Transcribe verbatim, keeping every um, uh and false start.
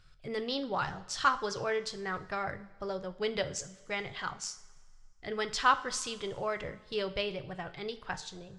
In the meanwhile, Top was ordered to mount guard below the windows of Granite House, and when Top received an order, he obeyed it without any questioning.